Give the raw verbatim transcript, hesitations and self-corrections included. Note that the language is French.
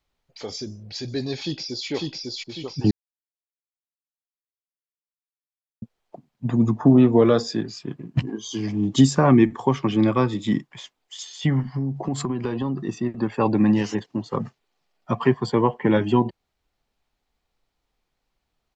Enfin, c'est c'est bénéfique, c'est sûr. C'est sûr. Et donc, du coup, oui, voilà, c'est, c'est, je dis ça à mes proches en général. J'ai dit, si vous consommez de la viande, essayez de le faire de manière responsable. Après, il faut savoir que la viande